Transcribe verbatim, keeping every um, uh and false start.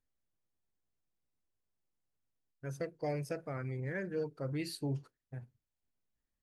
ऐसा कौन सा पानी है जो कभी सूखता है?